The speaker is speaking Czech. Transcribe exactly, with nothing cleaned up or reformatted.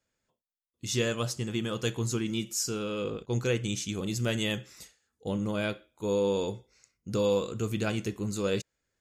že vlastně nevíme o té konzoli nic konkrétnějšího. Nicméně ono jako do, do vydání té konzole